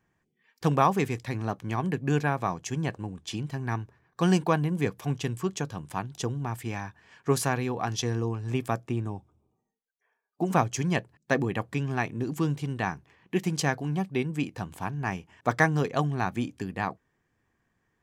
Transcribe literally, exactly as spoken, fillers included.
Thông báo về việc thành lập nhóm được đưa ra vào Chủ nhật mùng chín tháng năm, có liên quan đến việc phong chân phước cho thẩm phán chống mafia Rosario Angelo Livatino. Cũng vào Chủ nhật, tại buổi đọc kinh lạy Nữ Vương Thiên Đàng, Đức Thánh Cha cũng nhắc đến vị thẩm phán này và ca ngợi ông là vị tử đạo.